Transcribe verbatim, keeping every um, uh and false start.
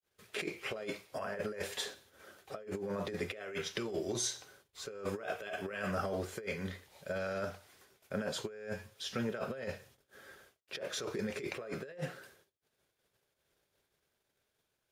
kick plate I had left over when I did the garage doors, so I wrapped that around the whole thing, uh, and that's where string it up there. Jack socket in the kick plate there.